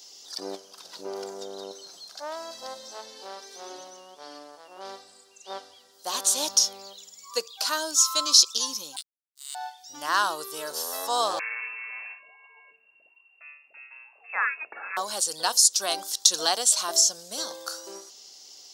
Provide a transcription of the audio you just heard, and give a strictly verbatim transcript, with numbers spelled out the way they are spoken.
That's it. The cows finish eating. Now they're full. The cow has enough strength to let us have some milk.